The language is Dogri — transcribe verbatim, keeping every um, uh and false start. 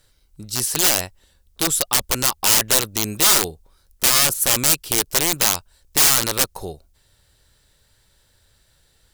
जिसलै तुस अपना आर्डर दिंदे ओ तां समें खेतरें दा ध्यान रक्खो।